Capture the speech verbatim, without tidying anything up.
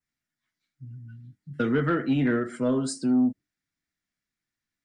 The River Eder flows through